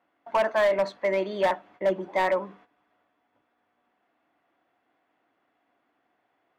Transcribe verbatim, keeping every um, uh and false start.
puerta de la hospedería la evitaron.